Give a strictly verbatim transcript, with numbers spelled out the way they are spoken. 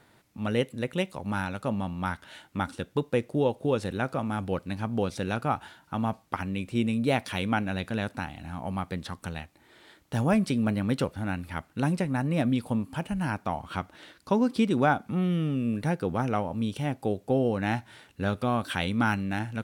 เมล็ดเล็กๆออกมาแล้วก็มาหมักหมักเสร็จปุ๊บไปคั่วคั่วเสร็จแล้วก็มาบดนะครับบดเสร็จแล้วก็เอามาปั่นอีกทีนึงแยกไขมันอะไรก็แล้วแต่นะครับออกมาเป็นช็อกโกแลตแต่ว่าจริงๆมันยังไม่จบเท่านั้นครับหลังจากนั้นเนี่ยมีคนพัฒนาต่อครับเขาก็คิดอีกว่าอืมถ้าเกิดว่าเรามีแค่โกโก้นะแล้วก็ไขมันนะ